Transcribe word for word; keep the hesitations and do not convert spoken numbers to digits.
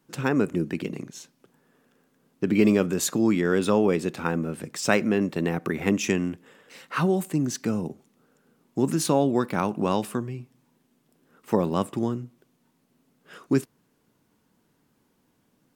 time of new beginnings. The beginning of the school year is always a time of excitement and apprehension. How will things go? Will this all work out well for me? For a loved one? With